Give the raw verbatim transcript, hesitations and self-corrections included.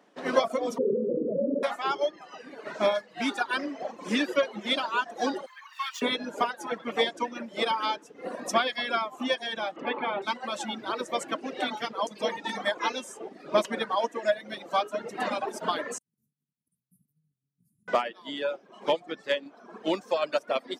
über fünfundzwanzig Erfahrung, äh, biete an Hilfe in jeder Art rund um Schäden, Fahrzeugbewertungen jeder Art, Zweiräder, Vierräder, Trecker, Landmaschinen, alles was kaputt gehen kann, auch solche Dinge mehr. Alles, was mit dem Auto oder irgendwelchen Fahrzeugen zu tun hat, ist meins. Weil ihr kompetent und vor allem, das darf ich